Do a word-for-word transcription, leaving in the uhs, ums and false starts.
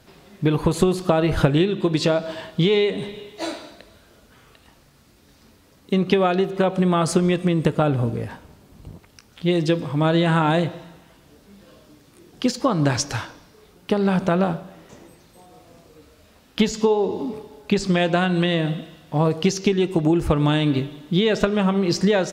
बिलखुसूस कारी खलील को बिचा ये इनके वालिद का अपनी मासूमियत में इंतकाल हो गया। ये जब हमारे यहाँ आए किसको अंदाज़ था कि अल्लाह ताला किसको किस मैदान में और किसके लिए कबूल फरमाएंगे। ये असल में हम इसलिए